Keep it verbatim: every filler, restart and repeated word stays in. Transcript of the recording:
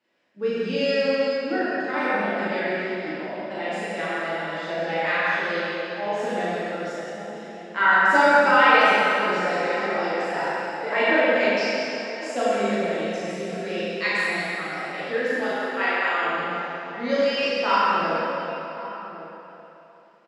With you, you are probably one of the very few people that I sit down with on the show that I actually also know in person. Um, so I was biased, of course, like after all your stuff. I could have picked so many different names 'cause you create excellent content, but here's one I found really thought-provoking.